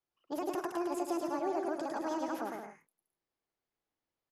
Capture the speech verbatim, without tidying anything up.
Les habitants obtiennent le soutien du roi Louis le Gros qui leur envoya des renforts.